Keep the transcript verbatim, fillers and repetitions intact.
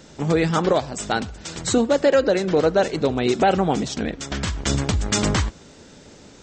های همراه هستند. صحبت را در این باره در ادامه برنامه میشنویم.